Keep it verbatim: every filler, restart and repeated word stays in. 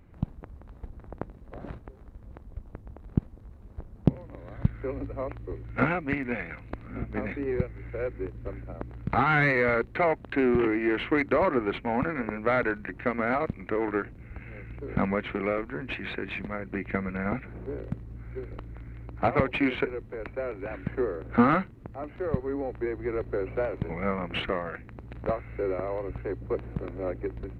Still in the hospital. I'll be damned. I'll be, I'll be understanding sometimes. I uh, talked to your sweet daughter this morning and invited her to come out and told her yeah, sure. how much we loved her, and she said she might be coming out. Good, good. I, I thought you said... get up there Saturday, I'm sure. Huh? I'm sure we won't be able to get up there Saturday. Well, I'm sorry. Doc said I ought to stay put until I get this